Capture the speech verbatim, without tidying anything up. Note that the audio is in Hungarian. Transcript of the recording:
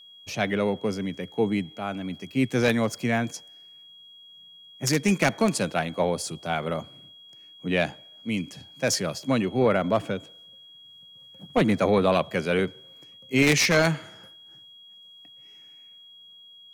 okozni, mint egy Covid, pláne mint egy kétezer-nyolc kilenc. Ezért inkább koncentráljunk a hosszú távra, ugye, mint teszi azt mondjuk Warren Buffett, vagy mint a Hold alapkezelő. És